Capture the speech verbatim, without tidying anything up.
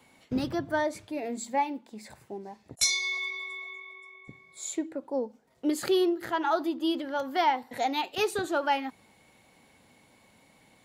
En ik heb wel eens een keer een zwijnenkies gevonden. Super cool. Misschien gaan al die dieren wel weg. En er is al zo weinig